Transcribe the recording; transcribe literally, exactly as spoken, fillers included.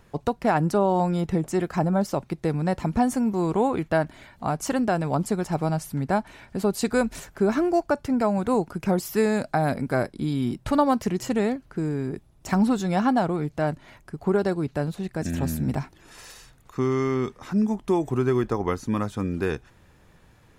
어떻게 안정이 될지를 가늠할 수 없기 때문에 단판 승부로 일단 어, 치른다는 원칙을 잡아놨습니다. 그래서 지금 그 한국 같은 경우도 그 결승, 아, 그러니까 이 토너먼트를 치를 그 장소 중에 하나로 일단 그 고려되고 있다는 소식까지 음, 들었습니다. 그 한국도 고려되고 있다고 말씀을 하셨는데